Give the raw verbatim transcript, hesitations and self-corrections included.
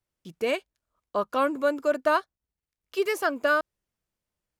कितें, अकावंट बंद करता? कितें सांगता?